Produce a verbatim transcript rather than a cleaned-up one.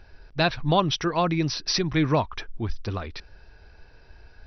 That monster audience simply rocked with delight.